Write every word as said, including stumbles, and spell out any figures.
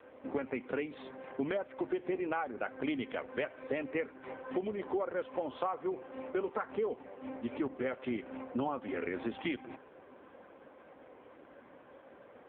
cinquenta e três, o médico veterinário da clínica Vet Center comunicou a responsável pelo traqueio de que o pet não havia resistido.